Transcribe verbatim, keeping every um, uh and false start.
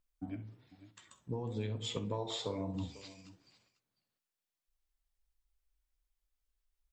Lūdzu jūsu balsojumu.